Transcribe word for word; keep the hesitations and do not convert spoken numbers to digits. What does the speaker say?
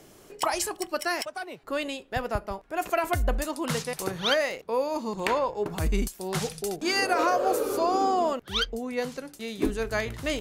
Guys आपको पता है? पता नहीं, कोई नहीं मैं बताता हूँ। पहले फटाफट डब्बे को खोल लेते हैं। ओए ओहो हो ओ भाई, ओहो ओ ये रहा वो फोन, ये ओ यंत्र, ये यूजर गाइड नहीं